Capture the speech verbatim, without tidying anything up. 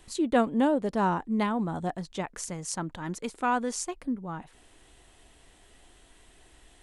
You don't know that our now mother, as Jack says sometimes, is father's second wife.